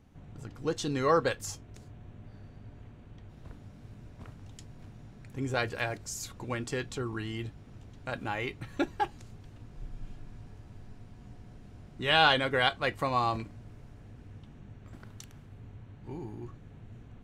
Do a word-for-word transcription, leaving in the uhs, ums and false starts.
There's a glitch in the orbits. Things I, I squinted to read at night. Yeah, I know. Like from um. Ooh.